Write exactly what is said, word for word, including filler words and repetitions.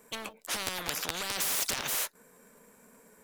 with less stuff.